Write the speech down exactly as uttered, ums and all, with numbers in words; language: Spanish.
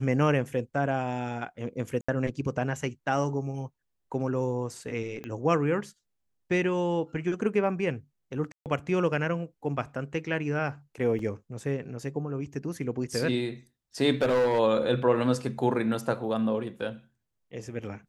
menor enfrentar a, enfrentar a un equipo tan aceitado como, como los, eh, los Warriors, pero, pero yo creo que van bien. El último partido lo ganaron con bastante claridad, creo yo. No sé, no sé cómo lo viste tú, si lo pudiste ver. Sí, sí, pero el problema es que Curry no está jugando ahorita. Es verdad.